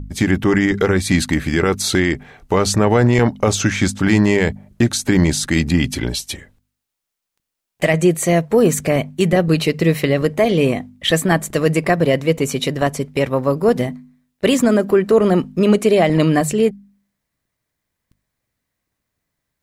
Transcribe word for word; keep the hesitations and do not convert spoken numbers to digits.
территории Российской Федерации по основаниям осуществления экстремистской деятельности. Традиция поиска и добычи трюфеля в Италии шестнадцатого декабря две тысячи двадцать первого года признана культурным нематериальным наследием